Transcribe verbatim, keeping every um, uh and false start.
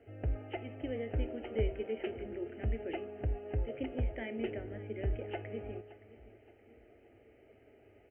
इसकी वजह से कुछ देर के लिए शूटिंग रोकना भी पड़ी, लेकिन इस टाइम इस ड्रामा सीरियल के आखिरी सीन